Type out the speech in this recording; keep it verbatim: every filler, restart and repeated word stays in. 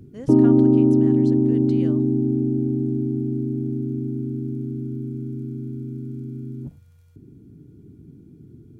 This complicates matters a good deal.